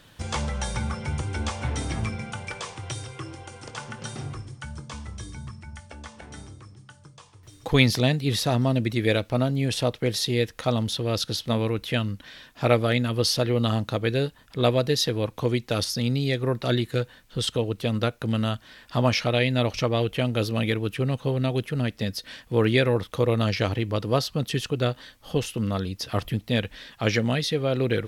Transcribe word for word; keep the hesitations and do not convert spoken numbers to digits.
Քուինզլենդ իր սահմանը պիտի վերապանա Նյու Սաութ Ուելսի հետ Քալամսվա սկզբնավորության հարավային ավսալյո նահանգապետը լավադես է, որ կովիդ տասնինի երկրորդ ալիքը հսկողության տակ կմնա։ Համաշխարհային առողջապահության գազམ་ագերբությունը քողնակություն հայտնեց, որ երրորդ կորոնաժահրի պատվաստումը ցույց կտա խոստումնալից արդյունքներ։ Այժմ այս եւ այլ օրեր